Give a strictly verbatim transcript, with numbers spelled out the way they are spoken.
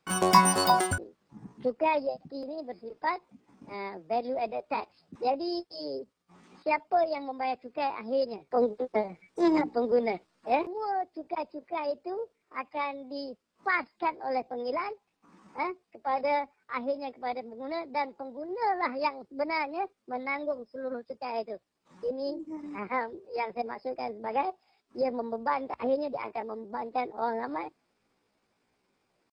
Tukar I F T ni bersifat uh, value added tax. Jadi siapa yang membayar cukai akhirnya? Pengguna. Pengguna. Ya? Semua cukai-cukai itu akan dipaskan oleh penggilan eh, kepada akhirnya kepada pengguna, dan penggunalah yang sebenarnya menanggung seluruh cukai itu. Ini uh, yang saya maksudkan sebagai ia membebankan, akhirnya dia akan membebankan orang ramai